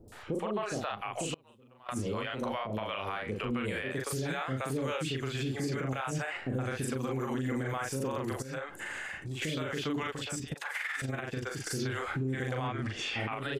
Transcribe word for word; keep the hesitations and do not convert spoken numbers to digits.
Fotbalista a osobnost domácího Jankova Pavel Hájek doplňuje. Je to středa, nás to bude lepší, protože všichni musíme do práce a takže se potom budou hodit minimálně s toho autobusem. Když už to nevyšlo kvůli počasí, tak se najděte si středu, kdy to máme blíž. A v